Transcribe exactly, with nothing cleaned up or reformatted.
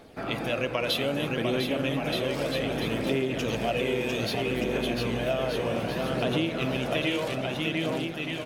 Este, reparaciones, periódicamente, de techos, de paredes, de humedad. Allí el ministerio, el ministerio